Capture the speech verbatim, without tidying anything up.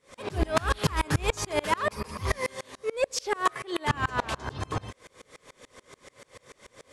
نروح نشرب نتشخلع.